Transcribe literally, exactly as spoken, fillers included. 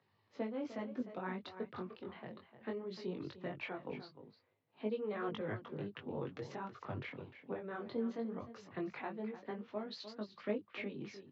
So they said goodbye to the Pumpkinhead and resumed their travels, heading now directly toward the South Country, where mountains and rocks and caverns and forests of great trees